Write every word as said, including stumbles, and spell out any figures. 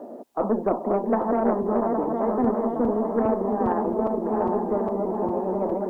اه بالظبط. هي في الحرارة شايفة ان السوشيال ميديا ليها عيوب كتيرة جدا، ممكن ان هي